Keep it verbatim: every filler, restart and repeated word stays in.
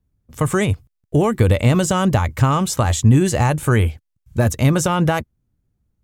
for free. Or go to amazon.com slash news ad free. That's amazon dot com